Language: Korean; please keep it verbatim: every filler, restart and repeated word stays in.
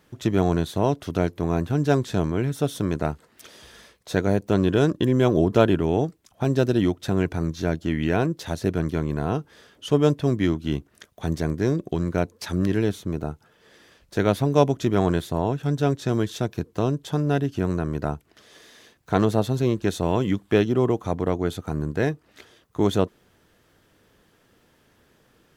복지병원에서 두 달 동안 현장 체험을 했었습니다. 제가 했던 일은 일명 오다리로 환자들의 욕창을 방지하기 위한 자세 변경이나 소변통 비우기, 관장 등 온갖 잡일을 했습니다. 제가 성가복지병원에서 현장 체험을 시작했던 첫날이 기억납니다. 간호사 선생님께서 육백일 호로 가보라고 해서 갔는데 그곳에